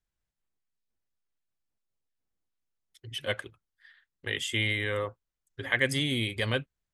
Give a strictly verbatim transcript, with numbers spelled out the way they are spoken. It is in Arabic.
مش أكلة. ماشي. آه، الحاجة دي جماد؟